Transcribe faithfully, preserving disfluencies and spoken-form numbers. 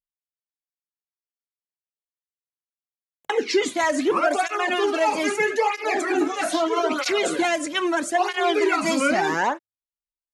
iki yüz tezgin varsa beni öldüreceksin. iki yüz tezgin varsa beni öldüreceksin.